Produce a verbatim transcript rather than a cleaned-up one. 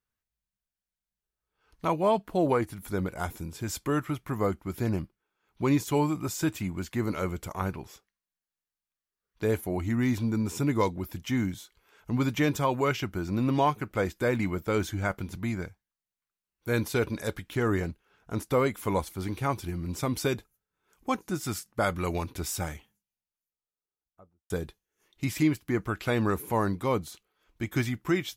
Now while Paul waited for them at Athens, his spirit was provoked within him, when he saw that the city was given over to idols. Therefore he reasoned in the synagogue with the Jews, and with the Gentile worshippers, and in the marketplace daily with those who happened to be there. Then certain Epicurean and Stoic philosophers encountered him, and some said, "What does this babbler want to say?" Others said, "He seems to be a proclaimer of foreign gods, because he preached